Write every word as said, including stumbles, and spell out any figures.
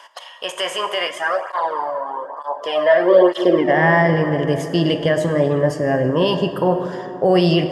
estés interesado como, como que en algo muy general, en el desfile que hacen ahí en la Ciudad de México, o ir